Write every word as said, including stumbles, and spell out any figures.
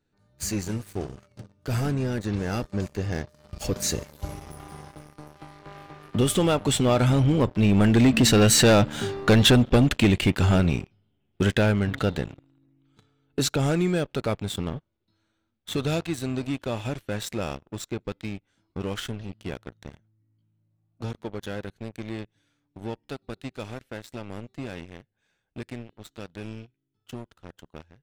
Season four, कहानियां जिनमें आप मिलते हैं खुद से। दोस्तों, मैं आपको सुना रहा हूं अपनी मंडली की सदस्य कंचन पंत की लिखी कहानी रिटायरमेंट का दिन। इस कहानी में अब तक आपने सुना, सुधा की जिंदगी का हर फैसला उसके पति रोशन ही किया करते हैं। घर को बचाए रखने के लिए वो अब तक पति का हर फैसला मानती आई है, लेकिन उसका दिल चोट खा चुका है।